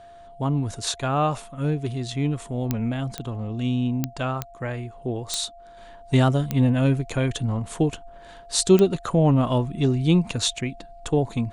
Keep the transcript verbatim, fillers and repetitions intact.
one with a scarf over his uniform and mounted on a lean, dark grey horse. The other, in an overcoat and on foot, stood at the corner of Ilyinka Street, talking.